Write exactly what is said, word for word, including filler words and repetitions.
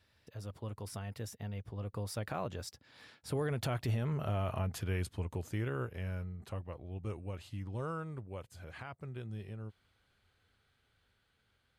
as a political scientist and a political psychologist. So we're going to talk to him uh, on today's Political Theater and talk about a little bit what he learned, what happened in the inter.